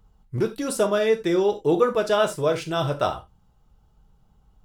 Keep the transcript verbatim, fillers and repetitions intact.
મૃત્યુ સમયે તેઓ ઓગણપચાસ વર્ષના હતા.